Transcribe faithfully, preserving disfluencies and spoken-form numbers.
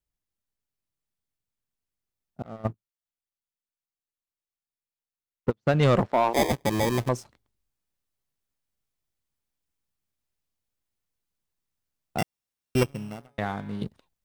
اه. طب ثانية، هو رفعها غلط ولا ايه اللي حصل؟ اقول لك ان انا يعني